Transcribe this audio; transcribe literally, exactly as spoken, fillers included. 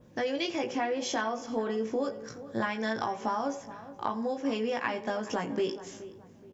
The unit can carry shelves holding food, linen or files, or move heavy items like beds.